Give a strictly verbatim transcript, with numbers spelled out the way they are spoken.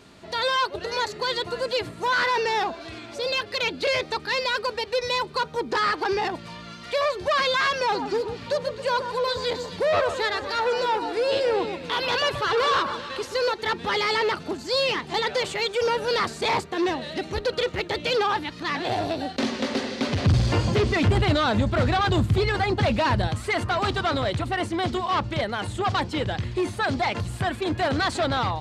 Tá louco? Tu umas coisas tudo de fora, meu. Você nem acredita. Eu caí na água, eu bebi meio copo d'água, meu. Tinha uns boi lá, meu. Tudo de óculos escuros, era carro novinho. A minha mãe falou que se não atrapalhar lá na cozinha, ela deixou ir de novo na cesta, meu. Depois do Trip oitenta e nove, é claro. Trip oitenta e nove, o programa do Filho da Empregada. Sexta, oito da noite. Oferecimento O P na sua batida. E Sandeck, Surf Internacional.